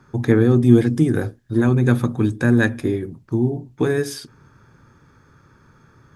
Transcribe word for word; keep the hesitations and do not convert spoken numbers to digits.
o que veo divertida. Es la única facultad en la que tú puedes